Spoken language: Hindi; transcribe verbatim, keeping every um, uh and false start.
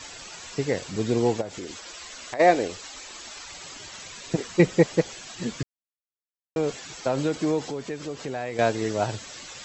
ठीक है, बुजुर्गों का सीन है या नहीं? समझो कि वो कोचेस को खिलाएगा अगली बार।